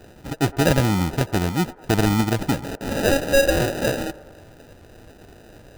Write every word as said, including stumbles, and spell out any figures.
operada en un caso de bus sobre inmigración.